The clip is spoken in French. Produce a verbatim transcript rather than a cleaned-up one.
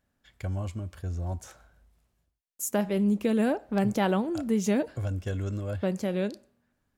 Comment je me présente? Tu t'appelles Nicolas Van Calhoun, ah, déjà? Van Calhoun, ouais. Van Calhoun.